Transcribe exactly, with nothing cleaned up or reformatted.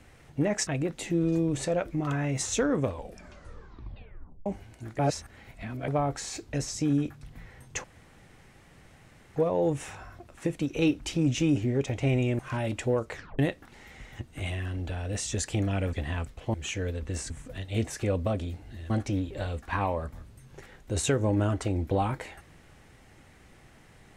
Next, I get to set up my servo. I've got and my Vox S C twelve fifty-eight T G here, titanium high torque in it. And uh, this just came out of, can have, I'm sure that this is an eighth scale buggy, plenty of power. The servo mounting block